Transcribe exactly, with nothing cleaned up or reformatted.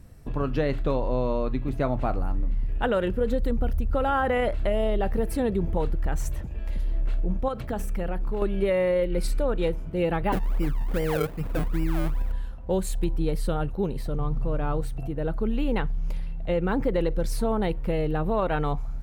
progetto oh, di cui stiamo parlando? Allora, il progetto in particolare è la creazione di un podcast. Un podcast che raccoglie le storie dei ragazzi che sono stati ospiti, e sono, alcuni sono ancora ospiti della collina, eh, ma anche delle persone che lavorano